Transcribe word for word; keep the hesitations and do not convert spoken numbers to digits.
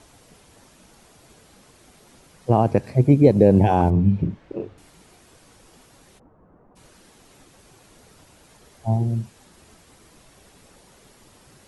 เราอาจจะแค่ขี้เกียจเดินทางอ๋อ